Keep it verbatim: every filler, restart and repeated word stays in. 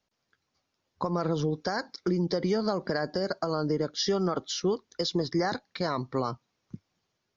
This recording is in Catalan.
Com a resultat, l'interior del cràter en la direcció nord-sud és més llarg que ample.